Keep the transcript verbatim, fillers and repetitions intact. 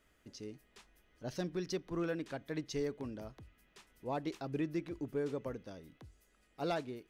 రసం పీల్చే పురుగులని కట్టడి చేయకుండా వాటి అభివృద్ధికి ఉపయోగపడతాయి. అలాగే